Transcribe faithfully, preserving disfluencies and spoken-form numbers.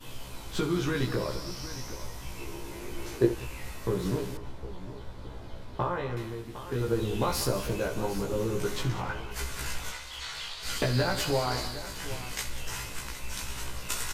So who's really God? It was me. I am maybe elevating myself in that moment a little bit too high. And that's why